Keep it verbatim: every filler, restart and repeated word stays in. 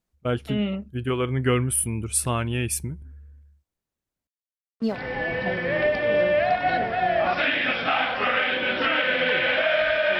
Belki Hmm. videolarını görmüşsündür. Saniye ismi. Yok.